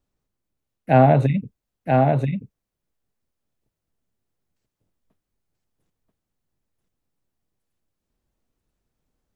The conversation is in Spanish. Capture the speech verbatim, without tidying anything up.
Ah, sí. Ah, sí.